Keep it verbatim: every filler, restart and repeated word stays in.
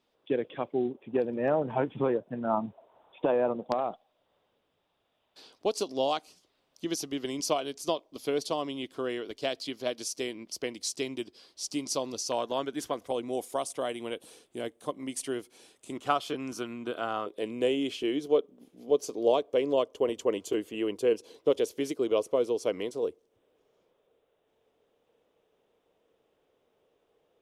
get a couple together now, and hopefully I can um, stay out on the park. What's it like? Give us a bit of an insight. It's not the first time in your career at the Cats you've had to stand, spend extended stints on the sideline, but this one's probably more frustrating when it, you know, mixture of concussions and uh, and knee issues. What what's it like? Been like twenty twenty-two for you in terms not just physically, but I suppose also mentally.